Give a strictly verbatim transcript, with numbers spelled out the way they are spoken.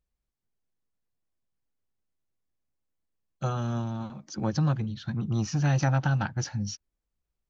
呃，我这么跟你说，你你是在加拿大哪个城市？